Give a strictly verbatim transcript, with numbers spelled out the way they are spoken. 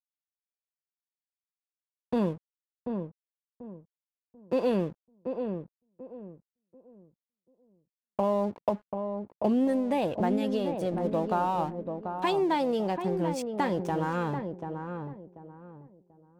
응. 응. 응. 음음. 음음. 음음. 음음. 어 없 어 어 없는데 만약에 없는데 이제 뭐 만약에 이제 너가 뭐 너가 파인다이닝 같은 그런 파인다이닝 식당 같은 그런 있잖아. 식당 있잖아.